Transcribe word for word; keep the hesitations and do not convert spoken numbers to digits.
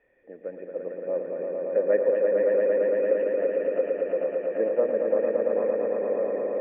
Nie będzie to rozprawa. Związane z